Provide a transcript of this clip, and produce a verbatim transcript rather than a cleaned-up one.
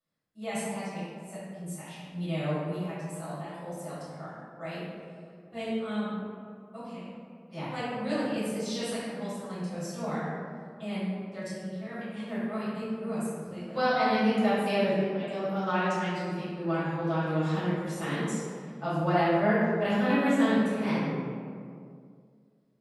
Yes, I had to make s a concession, you know, we had to sell that wholesale to her, right? But, um okay. Like, really, it's it's just like you're wholesaling to a store, and they're taking care of it, and they're growing they grew us completely. Well, and I think that's the other thing, like, a a lot of times we think we wanna hold on to a hundred percent of whatever, but a hundred percent of ten